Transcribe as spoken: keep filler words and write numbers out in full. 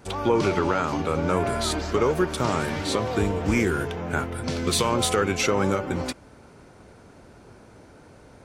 floated around unnoticed. But over time, something weird happened. The song started showing up in